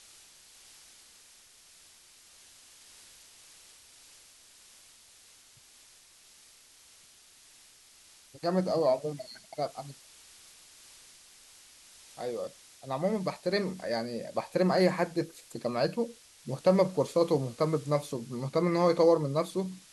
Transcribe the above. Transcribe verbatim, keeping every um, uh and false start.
جامد قوي عموما يعني. انا انا ايوه، انا عموما بحترم، يعني بحترم اي حد في جامعته مهتم بكورساته ومهتم بنفسه، مهتم ان هو يطور من نفسه